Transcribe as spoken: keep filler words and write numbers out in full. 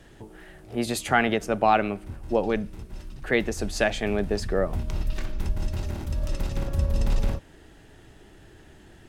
He's just trying to get to the bottom of what would create this obsession with this girl.